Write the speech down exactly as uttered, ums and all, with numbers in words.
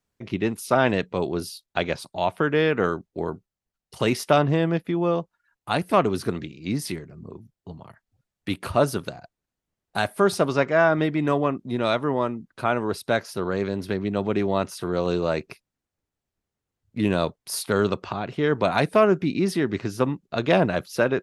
he didn't sign it, but was, I guess, offered it or or placed on him, if you will. I thought it was going to be easier to move Lamar because of that. At first, I was like, ah, maybe no one, you know, everyone kind of respects the Ravens. Maybe nobody wants to really, like, you know, stir the pot here. But I thought it'd be easier because, um, again, I've said it